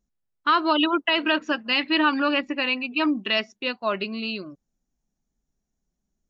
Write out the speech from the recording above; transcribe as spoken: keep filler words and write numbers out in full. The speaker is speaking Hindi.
हाँ बॉलीवुड टाइप रख सकते हैं, फिर हम लोग ऐसे करेंगे कि हम ड्रेस पे अकॉर्डिंगली हूँ।